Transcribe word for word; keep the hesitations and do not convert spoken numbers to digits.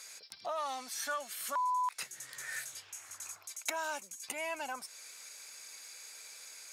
Oh, I'm so f***ed. God damn it, I'm